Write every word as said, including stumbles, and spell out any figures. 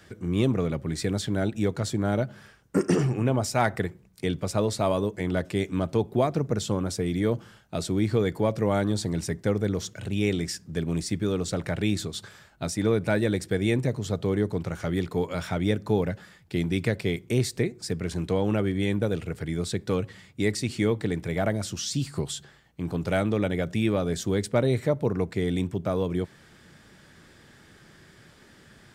miembro de la Policía Nacional y ocasionara una masacre el pasado sábado en la que mató cuatro personas e hirió a su hijo de cuatro años en el sector de Los Rieles del municipio de Los Alcarrizos. Así lo detalla el expediente acusatorio contra Javier, Javier Cora, que indica que este se presentó a una vivienda del referido sector y exigió que le entregaran a sus hijos, encontrando la negativa de su expareja, por lo que el imputado abrió